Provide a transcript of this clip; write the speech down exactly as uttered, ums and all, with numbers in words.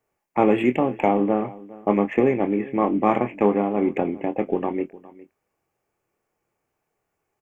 Elegit alcalde, amb el seu dinamisme va restaurar la vitalitat econòmica.